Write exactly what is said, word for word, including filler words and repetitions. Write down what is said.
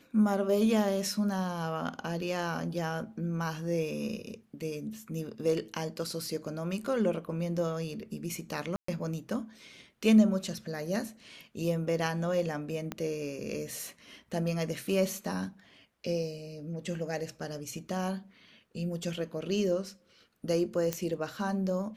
Marbella es una área ya más de, de nivel alto socioeconómico. Lo recomiendo ir y visitarlo. Es bonito. Tiene muchas playas y en verano el ambiente es, también hay de fiesta, eh, muchos lugares para visitar y muchos recorridos. De ahí puedes ir bajando